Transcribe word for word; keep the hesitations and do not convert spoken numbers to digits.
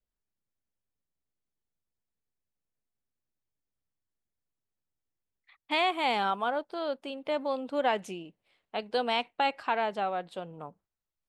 হ্যাঁ হ্যাঁ, আমারও তো তিনটে বন্ধু রাজি, একদম এক পায়ে খাড়া যাওয়ার জন্য।